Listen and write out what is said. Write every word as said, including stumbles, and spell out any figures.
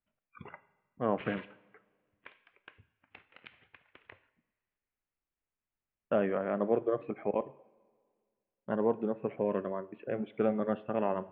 اه فهمت. ايوه ايوه، انا برضو نفس الحوار. انا برضو نفس الحوار، انا ما عنديش اي مشكله ان انا اشتغل على